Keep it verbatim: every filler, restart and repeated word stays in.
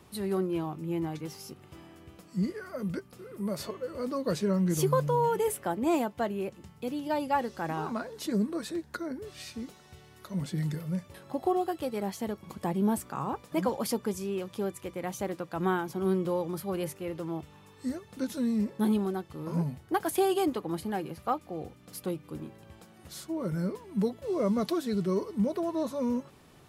じゅうよにんは見えないですし。いやまあそれはどうか知らんけど仕事ですかね、やっぱりやりがいがあるから、まあ、毎日運動していくかしかもしれんけどね。心がけてらっしゃることありますか？なんかお食事を気をつけてらっしゃるとか、まあその運動もそうですけれども。いや別に何もなく、うん、なんか制限とかもしないですか？こうストイックに。そうやね、僕はまあ年いくともともとその